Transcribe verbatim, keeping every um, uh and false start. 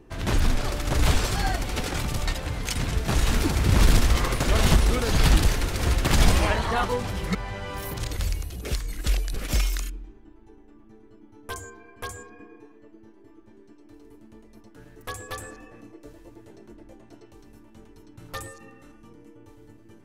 Double.